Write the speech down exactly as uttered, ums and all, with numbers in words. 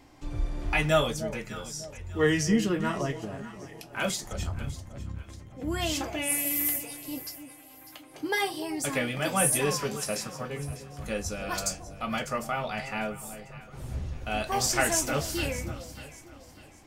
I know, it's ridiculous. Where he's usually not like that. I wish to go shopping. Wait shopping. a second. My hair's Okay, we might want to do this for the test recording, because uh, on my profile I have uh, inspired stuff. Here.